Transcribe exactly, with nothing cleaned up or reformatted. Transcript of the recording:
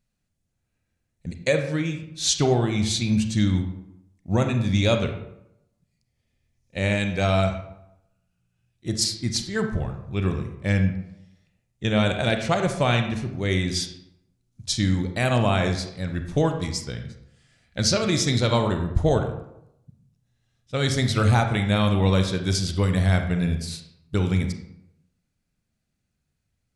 And every story seems to run into the other. And uh, it's it's fear porn, literally. And, you know, and, and I try to find different ways to analyze and report these things. And some of these things I've already reported. Some of these things that are happening now in the world, I said, this is going to happen, and it's building. It's